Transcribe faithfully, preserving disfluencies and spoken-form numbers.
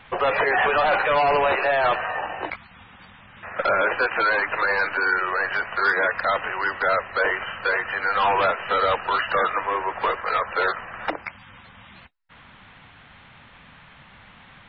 Up here, so we don't have to go all the way down. Uh, Cincinnati Command to Agent three, I copy. We've got base staging and all that set up. We're starting to move equipment up there.